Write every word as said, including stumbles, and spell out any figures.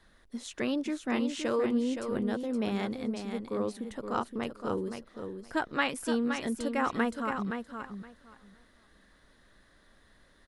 The stranger friend showed me to another man and to the girls who took off my clothes, cut my seams, and took out my cotton.